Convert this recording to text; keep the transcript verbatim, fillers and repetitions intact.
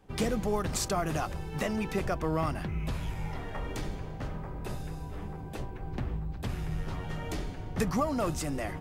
Get aboard and start it up. Then we pick up Arana. The Grow Node's in there.